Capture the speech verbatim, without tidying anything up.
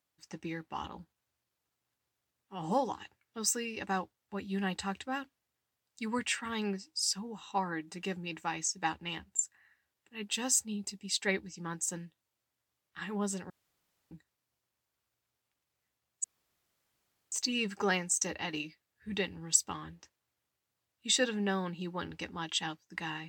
the beer bottle. A whole lot. Mostly about what you and I talked about. You were trying so hard to give me advice about Nance. But I just need to be straight with you, Munson. I wasn't wrong. Steve glanced at Eddie, who didn't respond. He should have known he wouldn't get much out of the guy.